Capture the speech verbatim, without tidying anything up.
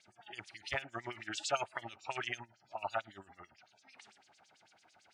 If you can remove yourself from the podium, I'll have you removed.